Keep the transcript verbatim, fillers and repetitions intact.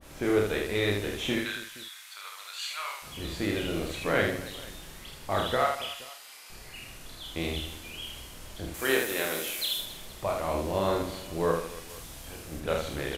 through at the edge that shoots, so that when the snow receded in the spring, our gut and, and free of damage, but our lawns were decimated.